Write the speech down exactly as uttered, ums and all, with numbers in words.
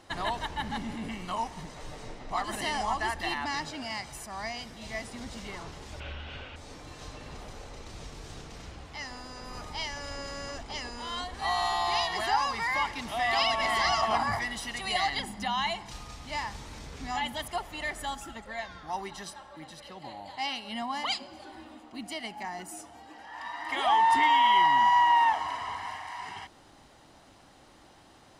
Nope. Nope. I'll just, say, I'll just keep mashing X, alright? You guys do what you do. Oh, oh, oh. Oh, game is well, over. we fucking failed game again. Is over. Couldn't finish it Should again. Should we all just die? Yeah. Guys, let's go feed ourselves to the Grim. Well, we just we just killed them all. Hey, you know what? Wait. We did it, guys. Go team!